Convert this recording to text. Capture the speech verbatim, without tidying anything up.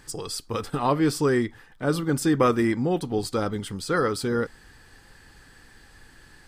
But obviously, as we can see by the multiple stabbings from Seiros here,